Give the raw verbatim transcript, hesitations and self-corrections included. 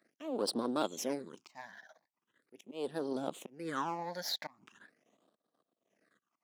I was my mother's only child, which made her love for me all the stronger.